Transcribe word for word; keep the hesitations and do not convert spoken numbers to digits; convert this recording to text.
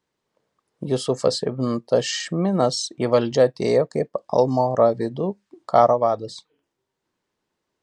Jusufas ibn Tašminas į valdžią atėjo kaip Almoravidų karo vadas.